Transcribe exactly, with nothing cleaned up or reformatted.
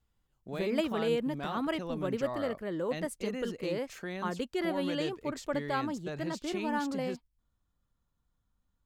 வெள்ளை வெளியேர்னு தாமரைப்பூ வடிவத்துல இருக்கிற லோட்டஸ் டெம்பிளுக்கு அடிக்கிற வெயிலையும் பொருட்படுத்தாம இத்தனை பேர் வராங்களே.